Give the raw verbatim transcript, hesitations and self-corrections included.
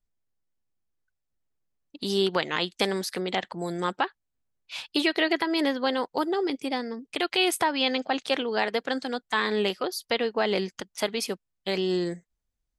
Y bueno, ahí tenemos que mirar como un mapa. Y yo creo que también es bueno, o no, mentira, no. Creo que está bien en cualquier lugar, de pronto no tan lejos, pero igual el t- servicio, el